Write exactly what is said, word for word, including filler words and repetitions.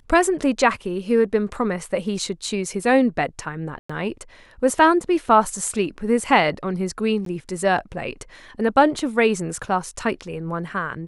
Presently Jackie, who had been promised that he should choose his own bedtime that night, was found to be fast asleep with his head on his green leaf dessert plate and a bunch of raisins clasped tightly in one hand.